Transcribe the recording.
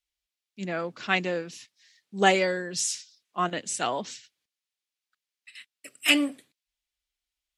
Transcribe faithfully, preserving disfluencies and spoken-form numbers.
you know, kind of layers on itself. And